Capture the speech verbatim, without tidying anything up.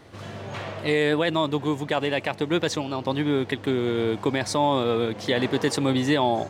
Et ouais, non, donc vous gardez la carte bleue parce qu'on a entendu quelques commerçants euh, qui allaient peut-être se mobiliser en,